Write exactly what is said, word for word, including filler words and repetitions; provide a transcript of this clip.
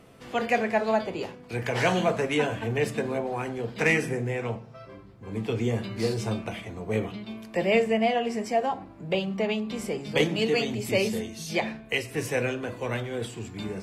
Porque recargo batería. Recargamos batería en este nuevo año, tres de enero. Bonito día, día en Santa Genoveva. tres de enero, licenciado, veinte veintiséis. dos mil veintiséis, ya. Este será el mejor año de sus vidas.